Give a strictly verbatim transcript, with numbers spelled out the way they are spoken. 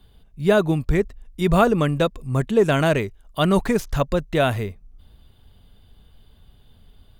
या गुंफेत इभाल मंडप म्हटले जाणारे अनोखे स्थापत्य आहे.